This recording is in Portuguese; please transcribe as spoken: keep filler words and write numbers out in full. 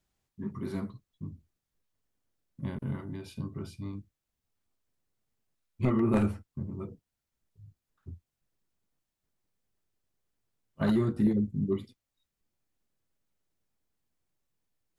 Eu, por exemplo, sim, é, havia sempre assim. É verdade, é verdade. Aí eu tive um gosto.